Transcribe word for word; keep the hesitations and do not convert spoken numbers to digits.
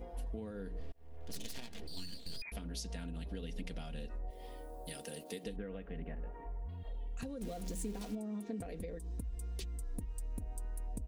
or does it just happen when founders sit down and like really think about it? You know, they, they, they're likely to get it. I would love to see that more often, but I very